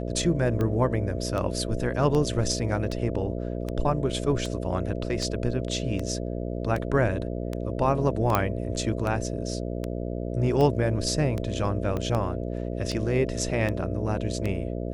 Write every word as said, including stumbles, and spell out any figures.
The two men were warming themselves with their elbows resting on a table upon which Fauchelevent had placed a bit of cheese, black bread, a bottle of wine, and two glasses. And the old man was saying to Jean Valjean, as he laid his hand on the latter's knee,